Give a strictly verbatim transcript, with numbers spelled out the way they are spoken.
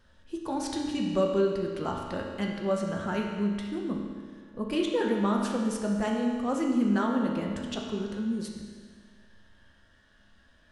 He constantly bubbled with laughter and was in a high good humor, occasional remarks from his companion causing him now and again to chuckle with amusement.